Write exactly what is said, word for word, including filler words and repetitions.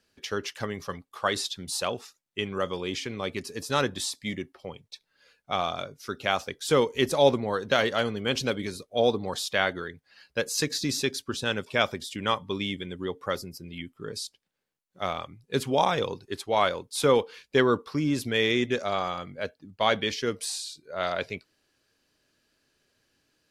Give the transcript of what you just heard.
the church coming from Christ himself in Revelation. Like it's it's not a disputed point uh, for Catholics. So it's all the more, I, I only mention that because it's all the more staggering that sixty-six percent of Catholics do not believe in the real presence in the Eucharist. Um, it's wild. It's wild. So there were pleas made um, at by bishops, uh, I think,